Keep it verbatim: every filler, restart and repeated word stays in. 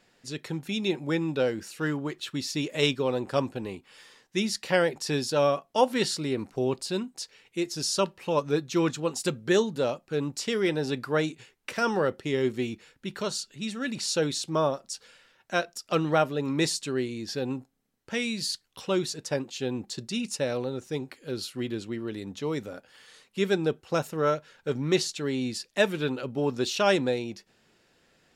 It's a convenient window through which we see Aegon and company. These characters are obviously important. It's a subplot that George wants to build up, and Tyrion has a great camera P O V because he's really so smart at unravelling mysteries and pays close attention to detail, and I think as readers we really enjoy that. Given the plethora of mysteries evident aboard the Shy Maid,